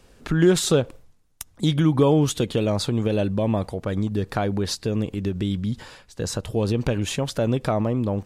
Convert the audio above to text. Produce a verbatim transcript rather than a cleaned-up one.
Plus euh, Igloo Ghost qui a lancé un nouvel album en compagnie de Kai Weston et de Baby. C'était sa troisième parution cette année quand même, donc